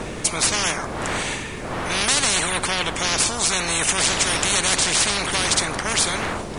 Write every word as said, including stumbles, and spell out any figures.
Messiah. Many who were called apostles in the first century A D had actually seen Christ in person.